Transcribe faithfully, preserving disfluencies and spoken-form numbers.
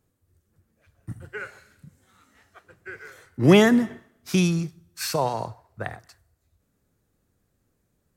When he saw that,